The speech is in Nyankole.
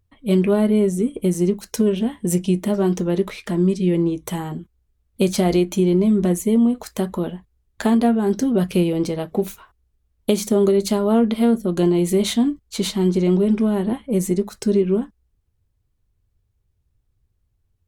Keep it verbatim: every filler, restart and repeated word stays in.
endwara ezi ezirikuturra zikiita abantu barikuhika miliyoni itaano. Ekyareetiire n'emibazi emwe kutakora kandi abantu bakeyongyera kufa. Ekitongore kya World Health Organization kishangire ngu endwara ezirikuturirwa